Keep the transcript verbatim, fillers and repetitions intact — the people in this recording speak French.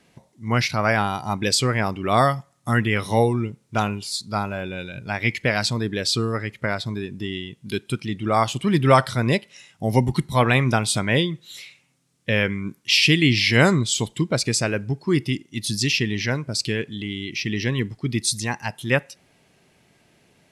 Moi, je travaille en, en blessure et en douleur. Un des rôles dans, le, dans le, le, la récupération des blessures, récupération des, des, de toutes les douleurs, surtout les douleurs chroniques, on voit beaucoup de problèmes dans le sommeil. Euh, chez les jeunes, surtout, parce que ça a beaucoup été étudié chez les jeunes, parce que les, chez les jeunes, il y a beaucoup d'étudiants athlètes